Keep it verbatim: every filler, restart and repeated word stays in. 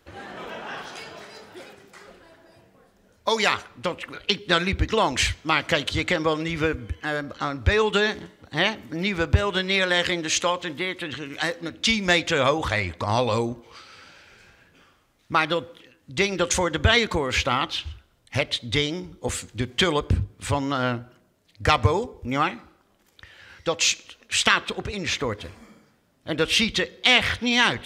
Oh ja, dat, ik, daar liep ik langs. Maar kijk, je kan wel nieuwe uh, beelden, hè? Nieuwe beelden neerleggen in de stad. En dit, tien meter hoog, hé, hey, hallo. Maar dat ding dat voor de Bijenkorf staat, het ding, of de tulp van uh, Gabot, nietwaar? Dat staat op instorten. En dat ziet er echt niet uit.